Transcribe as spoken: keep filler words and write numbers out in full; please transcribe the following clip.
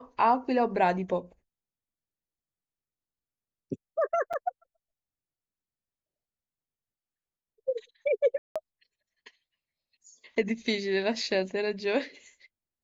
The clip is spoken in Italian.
Aquila o bradipo? È difficile la scelta, hai ragione.